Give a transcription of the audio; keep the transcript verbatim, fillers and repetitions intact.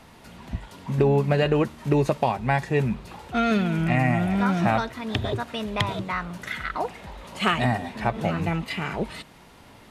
ดูมันจะดูดูสปอร์ตมากขึ้นอืมอ่าก็คือรถคันนี้ก็จะเป็นแดงดำขาวใช่ครับผมแดงดำขาว